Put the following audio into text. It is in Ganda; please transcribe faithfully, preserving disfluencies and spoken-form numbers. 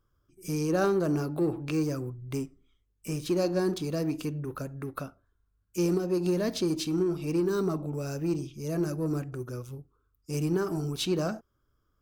era nga nago geeyawudde ekiraga nti erabika eddukadduka. Emabega era kye kimu erina amagulu abiri era nago maddugavu, erina omukira